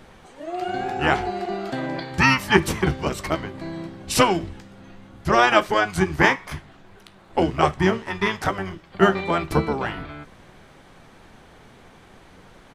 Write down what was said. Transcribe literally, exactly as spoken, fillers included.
Ja, definitiv was coming. So, drying up ones in weg. Oh, nach dem, in dem kommen irgendwann Purple Rain.